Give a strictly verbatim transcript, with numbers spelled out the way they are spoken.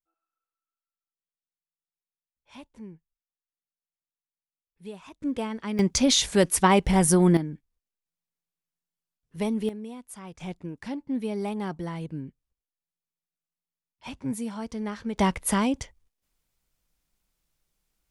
Hätten. Wir hätten gern einen Tisch für zwei Personen. Wenn wir mehr Zeit hätten, könnten wir länger bleiben. Hätten Sie heute Nachmittag Zeit?